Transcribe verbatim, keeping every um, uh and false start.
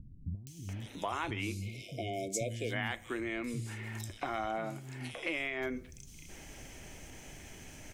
Body, uh, that's an acronym, uh, and